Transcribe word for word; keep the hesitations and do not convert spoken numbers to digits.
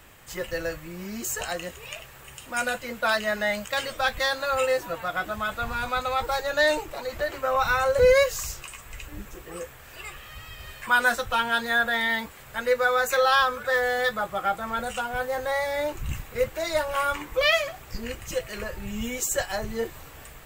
Cia televisi aja. Mana tintanya, Neng? Kan dipakai nulis. Bapak kata mata mana matanya, Neng? Kan itu dibawa alis. Mana setangannya, Neng? Kan dibawa selampe. Bapak kata mana tangannya, Neng? Itu yang ngample. Ini cia televisi aja.